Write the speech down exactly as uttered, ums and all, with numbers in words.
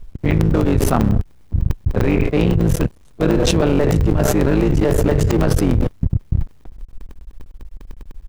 Hinduism retains spiritual legitimacy, religious legitimacy.